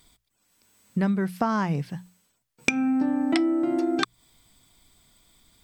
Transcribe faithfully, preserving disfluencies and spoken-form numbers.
Number five.